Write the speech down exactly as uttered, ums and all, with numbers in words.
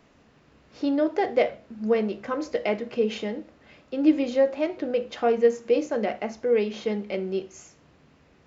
He noted that when it comes to education individual tend to make choices based on their aspiration and needs